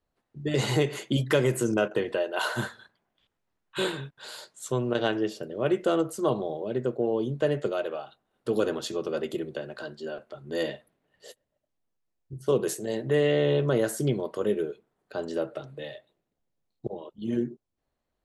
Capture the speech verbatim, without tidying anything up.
で、いっかげつになってみたいな。そんな感じでしたね。割とあの妻も割とこうインターネットがあればどこでも仕事ができるみたいな感じだったんで、そうですね。で、まあ休みも取れる感じだったんで、もう有